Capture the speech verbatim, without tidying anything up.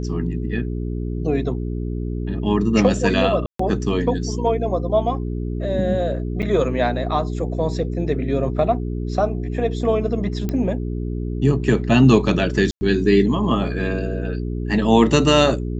Attorney diye. Duydum. E, orada da çok mesela avukat oynuyorsun. Çok uzun oynamadım ama e, biliyorum yani az çok konseptini de biliyorum falan. Sen bütün hepsini oynadın, bitirdin mi? Yok yok, ben de o kadar tecrübeli değilim ama e, hani orada da